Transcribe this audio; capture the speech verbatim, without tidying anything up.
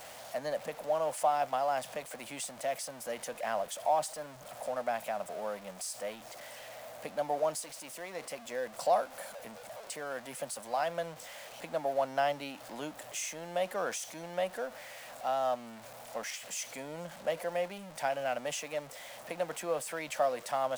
And then at pick one oh five, my last pick for the Houston Texans, they took Alex Austin, a cornerback out of Oregon State. Pick number one sixty-three, they take Jared Clark, interior defensive lineman. Pick number one ninety, Luke Schoonmaker, or Schoonmaker, um, or Schoonmaker maybe, tight end out of Michigan. Pick number two oh three, Charlie Thomas,